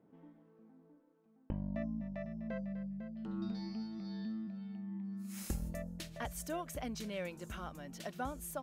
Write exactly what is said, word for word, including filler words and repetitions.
At Stork's engineering department, advanced software